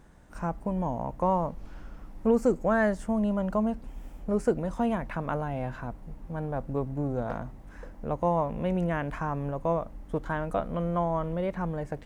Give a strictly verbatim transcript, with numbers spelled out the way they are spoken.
ครับคุณหมอก็รู้สึกว่าช่วงนี้มันก็ไม่รู้สึกไม่ค่อยอยากทำอะไรอะครับมันแบบเบื่อๆแล้วก็ไม่มีงานทำแล้วก็สุดท้ายมันก็นอนๆไม่ได้ทำอะไรสัก